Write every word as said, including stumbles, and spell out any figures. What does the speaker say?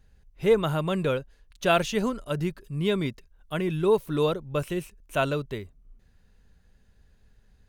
हे महामंडळ चारशेहून अधिक नियमित आणि लो फ्लोअर बसेस चालवते.